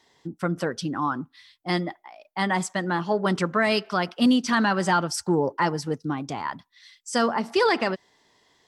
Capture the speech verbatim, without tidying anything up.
from thirteen on. And, and I spent my whole winter break, like anytime I was out of school, I was with my dad. So I feel like I was